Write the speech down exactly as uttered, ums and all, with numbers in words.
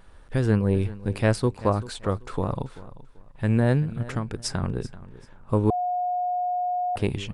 Presently, the castle clock struck twelve, and then a trumpet sounded, of occasion.